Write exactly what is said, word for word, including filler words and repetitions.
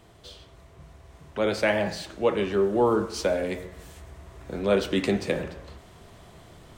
Let us ask, what does your word say? And let us be content.